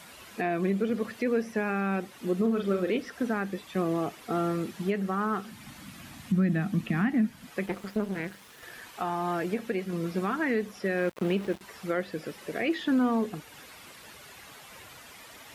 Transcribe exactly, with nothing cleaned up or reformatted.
Мені дуже б хотілося в одну важливу річ сказати, що є два види океарів, таких основних. Їх по-різному називають: committed versus aspirational.